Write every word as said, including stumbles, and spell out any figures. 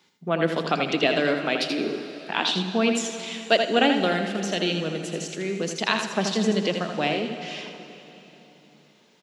wonderful coming together of my two passion points. But what I learned from studying women's history was to ask questions in a different way.